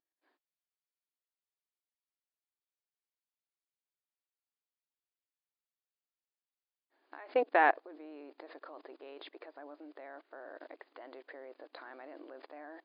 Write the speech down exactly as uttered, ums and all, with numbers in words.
I think that would be difficult to gauge because I wasn't there for extended periods of time. I didn't live there.